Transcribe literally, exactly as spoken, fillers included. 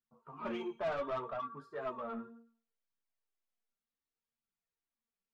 Pemerintah bang, kampusnya bang.